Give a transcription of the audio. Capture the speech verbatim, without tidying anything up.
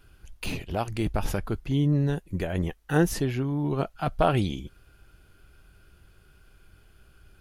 Marc, largué par sa copine, gagne un séjour à Paris.